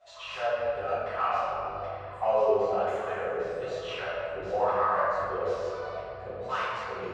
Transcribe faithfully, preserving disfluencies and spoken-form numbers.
check dot com. All those sites there. This check for more R X bits. Complaints can be